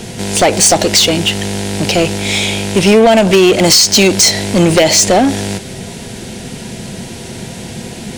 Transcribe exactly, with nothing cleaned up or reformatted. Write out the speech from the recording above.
It's like the stock exchange, okay? If you want to be an astute investor,